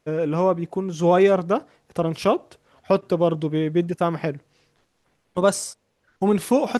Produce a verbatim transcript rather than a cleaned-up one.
آه، اللي هو بيكون صغير ده، ترانشات. حط برضو بي- بيدي طعم حلو. وبس. ومن فوق حط